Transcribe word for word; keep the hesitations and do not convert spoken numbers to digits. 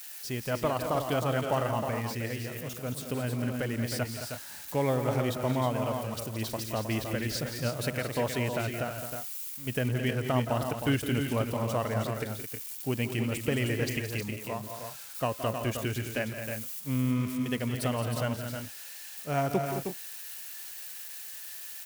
siitä ja pelasi taas kyllä sarjan parhaan pelin siihen. Koska nyt se tulee ensimmäinen peli, missä Colorado hävisipä maali odottamasta viisi vastaan viisi pelissä. Ja se kertoo siitä, että miten hyvin se Tampa on sitten pystynyt tulemaan tuohon sarjaan sitten kuitenkin myös pelillisestikin mukaan. Kautta pystyy sitten, mm, mitenkä nyt sanoisin sen, ää, tuk, tuk,